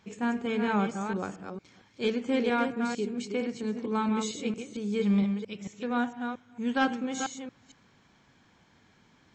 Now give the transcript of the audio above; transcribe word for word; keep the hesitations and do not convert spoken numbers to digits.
seksen T L artısı var. elli T L artmış, yetmiş T L'sini kullanmış, eksi yirmi eksisi var. yüz altmış